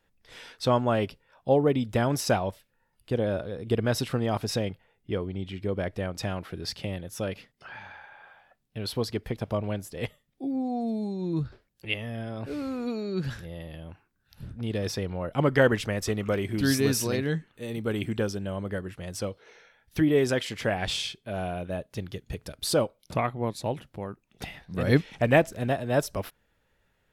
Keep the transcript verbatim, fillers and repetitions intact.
So I'm like already down south, get a get a message from the office saying, yo, we need you to go back downtown for this can. It's like, it was supposed to get picked up on Wednesday. Ooh. Yeah. Ooh. Yeah. Need I say more? I'm a garbage man to anybody who's Three days listening. Later? Anybody who doesn't know, I'm a garbage man. So three days extra trash uh, that didn't get picked up. So talk about Salterport. Right. And, and that's and, that, and that's bef-